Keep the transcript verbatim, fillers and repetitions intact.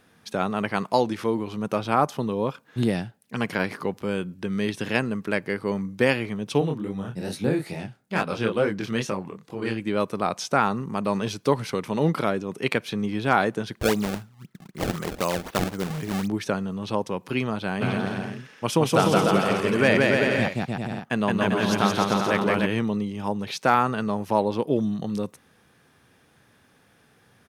staan. En dan gaan al die vogels met dat zaad vandoor. Ja. En dan krijg ik op uh, de meest random plekken gewoon bergen met zonnebloemen. Ja, dat is leuk, hè? Ja, dat is heel leuk. Dus meestal probeer ik die wel te laten staan. Maar dan is het toch een soort van onkruid. Want ik heb ze niet gezaaid. En ze komen ja, meestal in de moestuin. En dan zal het wel prima zijn. Ja, ja, ja. Maar soms staan ze gewoon echt in de weg. Ja, ja, ja, ja. En dan, en dan hebben ze staan, staan plekken waar ze helemaal niet handig staan. En dan vallen ze om, omdat